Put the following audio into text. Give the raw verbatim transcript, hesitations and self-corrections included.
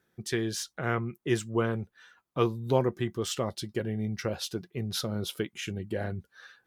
is um, is when a lot of people started getting interested in science fiction again.